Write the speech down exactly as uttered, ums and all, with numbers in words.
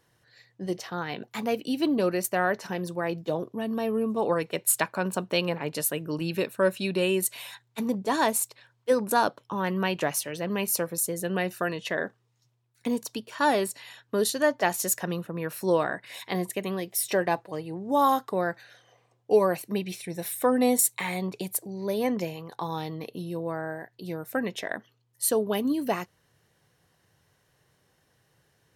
the time. And I've even noticed there are times where I don't run my Roomba or it gets stuck on something and I just like leave it for a few days and the dust builds up on my dressers and my surfaces and my furniture. And it's because most of that dust is coming from your floor and it's getting like stirred up while you walk or or maybe through the furnace and it's landing on your your furniture. So when you vacuum